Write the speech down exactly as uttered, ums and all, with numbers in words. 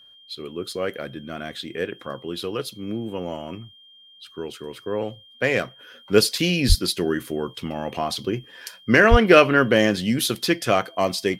So it looks like I did not actually edit properly. So let's move along. Scroll, scroll, scroll. Bam. Let's tease the story for tomorrow, possibly. Maryland governor bans use of TikTok on state